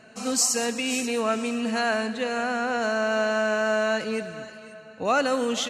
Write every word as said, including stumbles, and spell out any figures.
السبيل ومنها جائر ولو